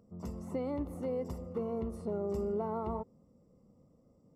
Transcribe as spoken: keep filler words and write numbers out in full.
Since it's been so long.